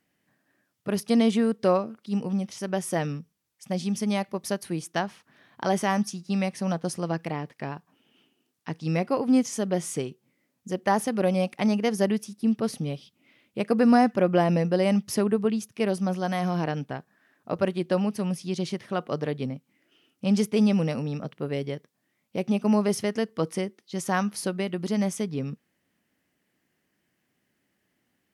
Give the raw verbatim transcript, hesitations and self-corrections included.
Prostě nežiju to, kým uvnitř sebe jsem. Snažím se nějak popsat svůj stav, ale sám cítím, jak jsou na to slova krátká. A kým jako uvnitř sebe jsi? Zeptá se Broněk a někde vzadu cítím posměch. Jakoby moje problémy byly jen pseudobolístky rozmazleného haranta. Oproti tomu, co musí řešit chlap od rodiny. Jenže stejně mu neumím odpovědět. Jak někomu vysvětlit pocit, že sám v sobě dobře nesedím?